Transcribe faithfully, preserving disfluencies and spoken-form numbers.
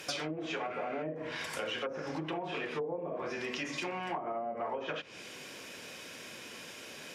Sur Internet, euh, j'ai passé beaucoup de temps sur les forums à poser des questions, à, à rechercher.